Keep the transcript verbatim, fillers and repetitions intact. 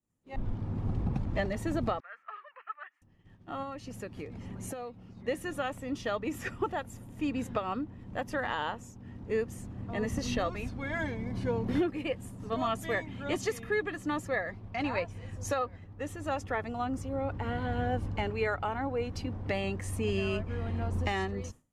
Yeah. And this is a Bubba's. Oh, she's so cute. So this is us in Shelby. So that's Phoebe's bum. That's her ass. Oops. And this is Shelby. I'm not swearing, Shelby. Okay, it's well, not swear. It's just crude, but it's not swear. Anyway, so this is us driving along Zero Ave, and we are on our way to Banksy. Yeah, everyone knows the and street.